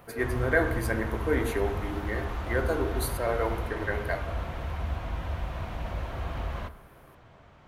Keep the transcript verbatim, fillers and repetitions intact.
Z jednoręki zaniepokoi się pilnie i otarł usta rąbkiem rękawa.